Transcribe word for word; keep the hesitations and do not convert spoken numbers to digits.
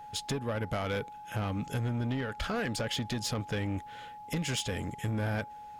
did write about it, um, and then the New York Times actually did something interesting in that